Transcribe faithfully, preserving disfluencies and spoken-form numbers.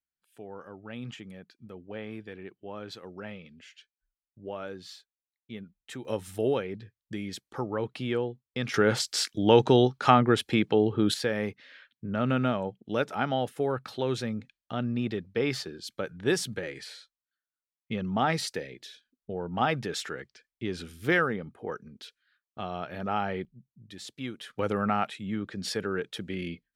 for arranging it the way that it was arranged was in to avoid these parochial interests, local Congress people who say, no, no, no, let I'm all for closing unneeded bases, but this base in my state or my district is very important, uh, and I dispute whether or not you consider it to be